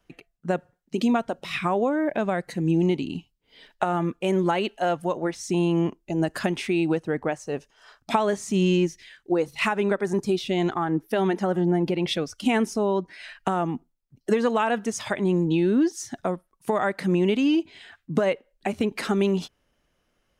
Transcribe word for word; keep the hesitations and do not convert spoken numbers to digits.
the thinking about the power of our community um, in light of what we're seeing in the country with regressive policies, with having representation on film and television and getting shows canceled. Um, there's a lot of disheartening news uh, for our community, but I think coming